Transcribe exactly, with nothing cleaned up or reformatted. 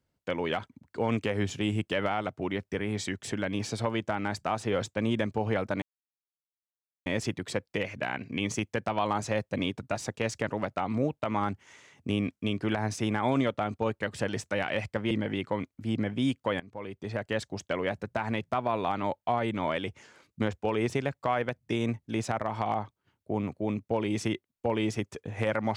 neuvotteluja. On kehysriihi keväällä, budjettiriihi syksyllä, niissä sovitaan näistä asioista, niiden pohjalta ne esitykset tehdään, niin sitten tavallaan se, että niitä tässä kesken ruvetaan muuttamaan, niin, niin kyllähän siinä on jotain poikkeuksellista ja ehkä viime, viikon, viime viikkojen poliittisia keskusteluja, että tämähän ei tavallaan ole ainoa, eli myös poliisille kaivettiin lisärahaa, kun, kun poliisi, poliisit hermos